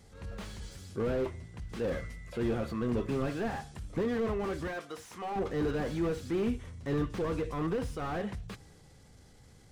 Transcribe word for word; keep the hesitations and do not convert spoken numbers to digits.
right there. So you'll have something looking like that. Then you're going to want to grab the small end of that U S B and then plug it on this side